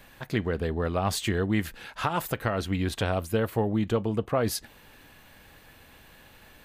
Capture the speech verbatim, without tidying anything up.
exactly where they were last year. We've half the cars we used to have, therefore we doubled the price.